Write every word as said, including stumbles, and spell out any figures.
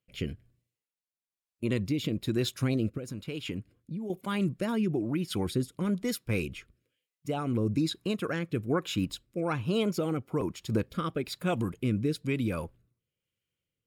In addition to this training presentation, you will find valuable resources on this page. Download these interactive worksheets for a hands-on approach to the topics covered in this video.